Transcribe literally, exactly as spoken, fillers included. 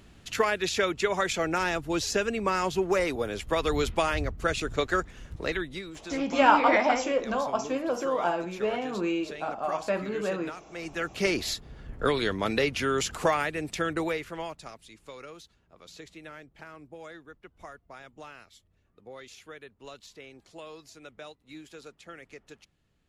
Tried to show Johar Tsarnaev was seventy miles away when his brother was buying a pressure cooker, later used as a yeah, Australia, no, Australia also uh, we went with uh, our family went with. Not made their case. Earlier Monday, jurors cried and turned away from autopsy photos of a sixty-nine pound boy ripped apart by a blast. The boy's shredded, blood-stained clothes and the belt used as a tourniquet to